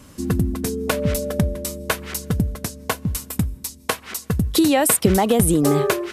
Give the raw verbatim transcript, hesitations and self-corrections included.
Kiosque Magazine.